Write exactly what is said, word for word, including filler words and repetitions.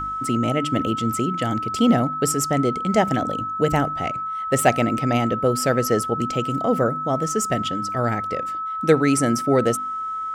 management agency, John Catino, was suspended indefinitely without pay. The second in command of both services will be taking over while the suspensions are active. The reasons for this